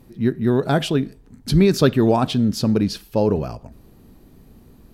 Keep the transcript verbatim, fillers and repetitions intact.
You're, you're actually, to me, it's like you're watching somebody's photo album.